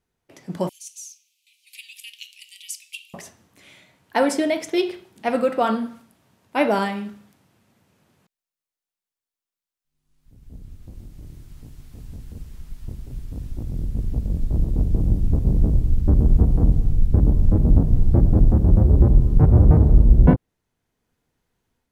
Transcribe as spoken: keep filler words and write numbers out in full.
hypothesis. You can look that up in the description box. I will see you next week. Have a good one. Bye bye.